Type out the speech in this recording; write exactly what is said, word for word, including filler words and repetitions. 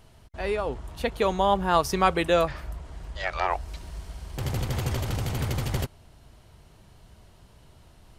Hey yo, check your mom house. She might be there. Yeah, claro.